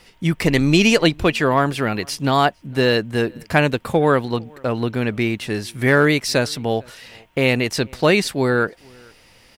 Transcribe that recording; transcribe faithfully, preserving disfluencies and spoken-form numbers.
you can immediately put your arms around it. It's not the, the kind of the core of La- uh, Laguna Beach is very accessible, and it's a place where